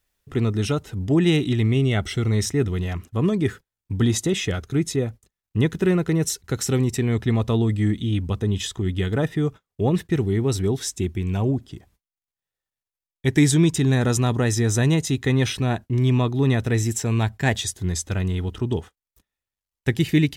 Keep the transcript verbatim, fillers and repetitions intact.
принадлежат более или менее обширные исследования, во многих — блестящие открытия. Некоторые, наконец, как сравнительную климатологию и ботаническую географию, он впервые возвел в степень науки. Это изумительное разнообразие занятий, конечно, не могло не отразиться на качественной стороне его трудов. Таких великих